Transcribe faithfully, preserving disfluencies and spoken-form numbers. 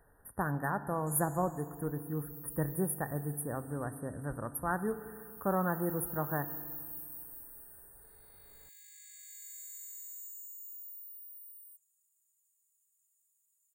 Sztanga to zawody, których już czterdziesta edycja odbyła się we Wrocławiu. Koronawirus trochę